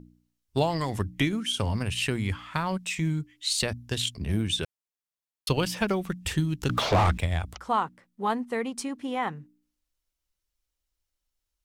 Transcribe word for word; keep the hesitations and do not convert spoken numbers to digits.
Long overdue, so I'm going to show you how to set the snooze up. So let's head over to the clock app. Clock, one thirty-two p m